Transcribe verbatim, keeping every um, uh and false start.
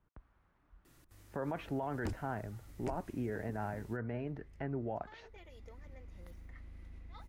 For a much longer time, Lop-Ear and I remained and watched.